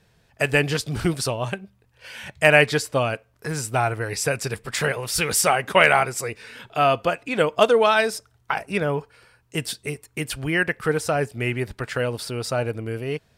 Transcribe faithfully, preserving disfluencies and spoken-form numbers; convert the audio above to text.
and then just moves on. And I just thought, this is not a very sensitive portrayal of suicide, quite honestly. Uh, but, you know, otherwise, I, you know, it's it, it's weird to criticize maybe the portrayal of suicide in the movie.